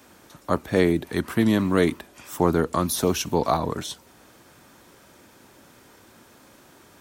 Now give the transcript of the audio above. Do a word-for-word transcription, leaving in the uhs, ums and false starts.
are paid a premium rate for their unsociable hours.